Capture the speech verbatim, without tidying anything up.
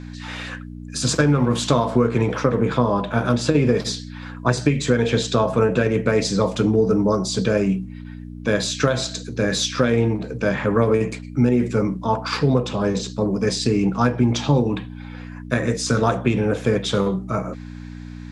It's the same number of staff working incredibly hard. And I'll say this, I speak to N H S staff on a daily basis, often more than once a day. They're stressed, they're strained, they're heroic. Many of them are traumatized by what they're seeing. I've been told uh, it's uh, like being in a theatre. Uh,